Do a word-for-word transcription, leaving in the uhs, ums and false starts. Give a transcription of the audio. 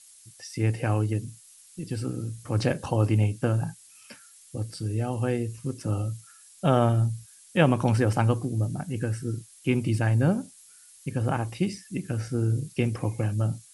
协调员，也就是 project coordinator 啦。我主要会负责，呃，因为我们公司有三个部门嘛，一个是 game designer， 一个是 artist， 一个是 game programmer。